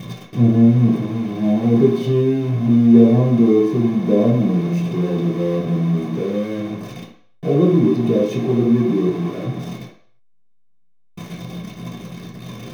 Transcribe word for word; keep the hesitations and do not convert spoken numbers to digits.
Oradaki yalan doğrusu daha mı olmuştu acaba aramızda? Olabilir, gerçek olabilir diyorum ben.